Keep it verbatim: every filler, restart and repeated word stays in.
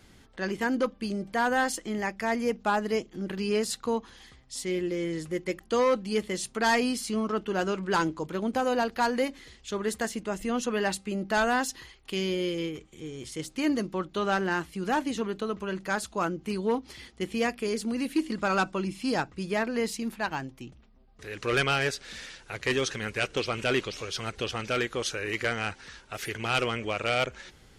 realizando pintadas en la calle Padre Riesco. Se les detectó diez sprays y un rotulador blanco. Preguntado el alcalde sobre esta situación, sobre las pintadas que eh, se extienden por toda la ciudad y sobre todo por el casco antiguo, decía que es muy difícil para la policía pillarles infraganti. El problema es aquellos que mediante actos vandálicos, porque son actos vandálicos, se dedican a, a firmar o a enguarrar